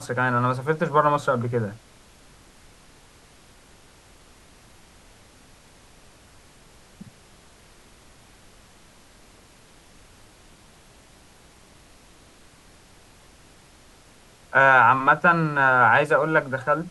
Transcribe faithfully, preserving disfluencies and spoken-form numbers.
مصر كمان، انا ما سافرتش بره مصر قبل كده. آه عامة، آه عايز اقول لك دخلت